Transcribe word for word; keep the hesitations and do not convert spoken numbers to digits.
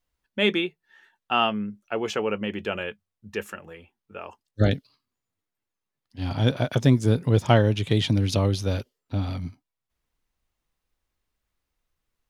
Maybe. Um, I wish I would have maybe done it differently, though. Right. Yeah, I, I think that with higher education, there's always that um,